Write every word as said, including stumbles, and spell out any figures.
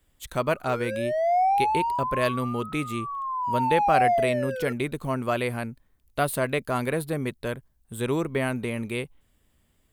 'ਚ ਖ਼ਬਰ ਆਵੇਗੀ ਕਿ ਇੱਕ ਅਪ੍ਰੈਲ ਨੂੰ ਮੋਦੀ ਜੀ ਵੰਦੇ ਭਾਰਤ ਟ੍ਰੇਨ ਨੂੰ ਝੰਡੀ ਦਿਖਾਉਣ ਵਾਲੇ ਹਨ ਤਾਂ ਸਾਡੇ ਕਾਂਗਰਸ ਦੇ ਮਿੱਤਰ ਜ਼ਰੂਰ ਬਿਆਨ ਦੇਣਗੇ